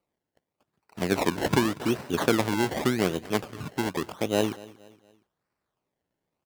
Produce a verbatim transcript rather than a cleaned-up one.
Avec ce dispositif, les salariés signent avec l'entreprise de travail